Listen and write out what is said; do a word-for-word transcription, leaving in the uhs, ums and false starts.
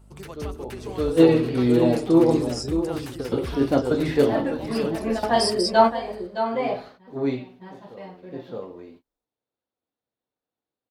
Et on tourne, c'est un peu différent. Oui, mais enfin, dans, dans l'air. Oui, c'est ça, oui.